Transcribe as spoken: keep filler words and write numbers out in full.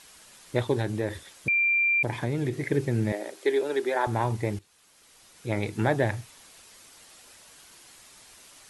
ياخد هداف. فرحانين لفكرة إن تيري أونري بيلعب معاهم تاني. يعني مدى